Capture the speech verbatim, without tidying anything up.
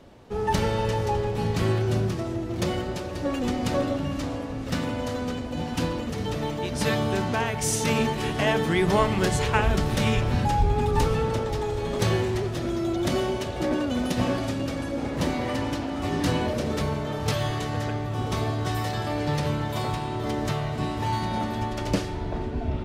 He took the back seat, everyone was happy.